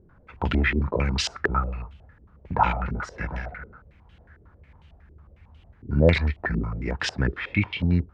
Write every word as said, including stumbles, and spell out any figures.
Poběžím kolem skal, dál na sever. Neřeknu, jak jsme všichni